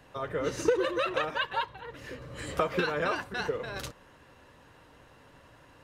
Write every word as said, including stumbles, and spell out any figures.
Marcos, uh, how can I help you?